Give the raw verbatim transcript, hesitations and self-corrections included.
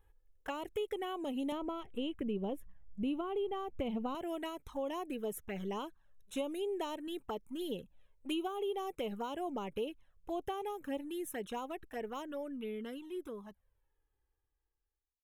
કાર્તિકના મહિનામાં એક દિવસ દિવાળીના તહેવારોના થોડા દિવસ પહેલાં જમીનદારની પત્નીએ દિવાળીના તહેવારો માટે પોતાના ઘરની સજાવટ કરવાનો નિર્ણય લીધો હતો.